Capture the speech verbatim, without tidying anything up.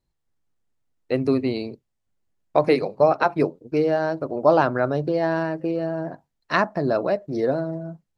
Bên tôi thì có khi cũng có áp dụng cái ờ, cũng có làm ra mấy cái ờ, cái ờ, app hay là web gì đó